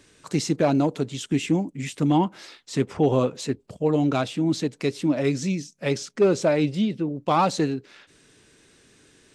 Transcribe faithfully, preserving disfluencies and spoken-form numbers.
participer à notre discussion, justement, c'est pour euh, cette prolongation, cette question existe. Est-ce que ça existe ou pas?